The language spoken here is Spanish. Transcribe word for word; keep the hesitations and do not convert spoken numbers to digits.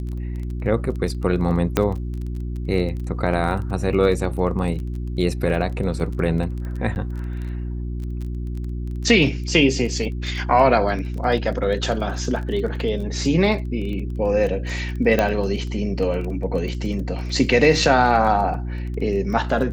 Creo que pues por el momento eh, tocará hacerlo de esa forma y, y esperar a que nos sorprendan. Sí, sí, sí, sí. Ahora, bueno, hay que aprovechar las, las películas que hay en el cine y poder ver algo distinto, algo un poco distinto. Si querés ya eh, más tarde